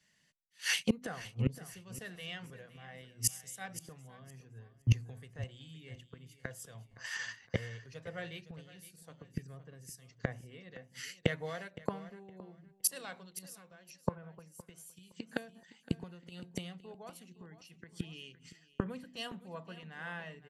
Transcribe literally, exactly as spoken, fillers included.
Então, não sei se você lembra, mas você sabe que eu manjo da- de confeitaria, de panificação. É, eu já trabalhei com isso, só que eu fiz uma transição de carreira. E agora, quando, sei lá, quando eu tenho saudade de comer uma coisa específica e quando eu tenho tempo, eu gosto de curtir, porque por muito tempo a culinária,